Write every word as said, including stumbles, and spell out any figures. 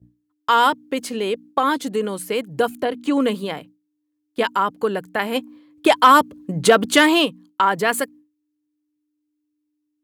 آپ پچھلے پانچ دنوں سے دفتر کیوں نہیں آئے؟ کیا آپ کو لگتا ہے کہ آپ جب چاہیں آ جا سکتے